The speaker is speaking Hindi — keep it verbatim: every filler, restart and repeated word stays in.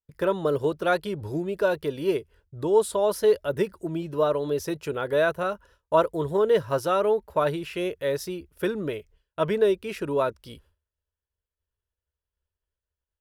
विक्रम मल्होत्रा की भूमिका के लिए दो सौ से अधिक उम्मीदवारों में से चुना गया था और उन्होंने हज़ारों ख्वाहिशें ऐसी फ़िल्म में अभिनय की शुरुआत की।